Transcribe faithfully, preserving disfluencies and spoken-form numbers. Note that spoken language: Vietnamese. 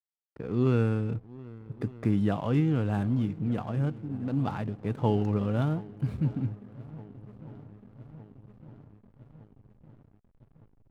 kiểu ờ, cực kỳ giỏi rồi làm cái gì cũng giỏi hết, đánh bại được kẻ thù rồi đó.